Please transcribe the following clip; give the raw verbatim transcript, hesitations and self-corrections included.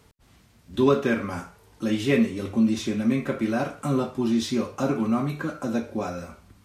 Dur a terme la higiene i el condicionament capil·lar en la posició ergonòmica adequada.